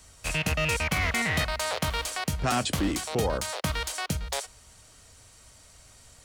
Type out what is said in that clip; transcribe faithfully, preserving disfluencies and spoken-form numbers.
Patch B four.